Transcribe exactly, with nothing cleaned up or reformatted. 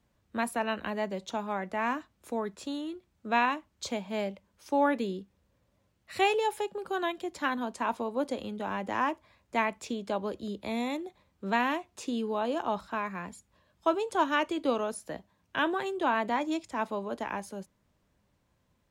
مثلا عدد چهارده، چهارده و چهل، چهل. خیلی ها فکر میکنن که تنها تفاوت این دو عدد در تی دابل ای ان و تی وای آخر هست. خب این تا حدی درسته، اما این دو عدد یک تفاوت اساسی